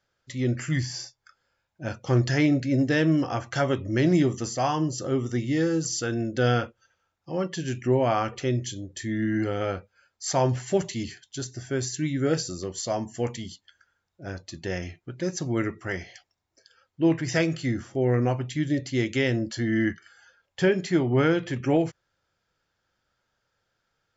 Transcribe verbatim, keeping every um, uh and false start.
and truth uh, contained in them. I've covered many of the Psalms over the years, and uh, I wanted to draw our attention to uh, Psalm forty, just the first three verses of Psalm forty uh, today. But let's a word of prayer. Lord, we thank you for an opportunity again to turn to your word, to draw